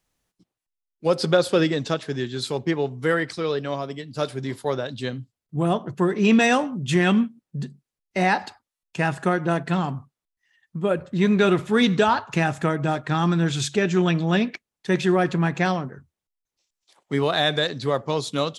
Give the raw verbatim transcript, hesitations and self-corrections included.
What's the best way to get in touch with you? Just so people very clearly know how to get in touch with you for that, Jim. Well, for email, Jim at Cathcart dot com. But you can go to free dot cathcart dot com and there's a scheduling link, takes you right to my calendar. We will add that into our post notes.